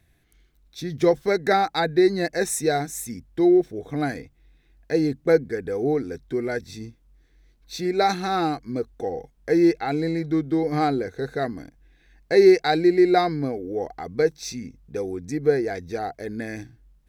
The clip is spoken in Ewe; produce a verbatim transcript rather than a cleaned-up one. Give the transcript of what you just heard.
Tsidzɔƒe gã aɖee nye esia si towo ƒo xlãe eye kpe geɖewo le to la dzi. Tsi la hã me kɔ eye alilidodo hã le xexea me eye alili la me wɔ abe tsi ɖe wòdi be yeadza ene.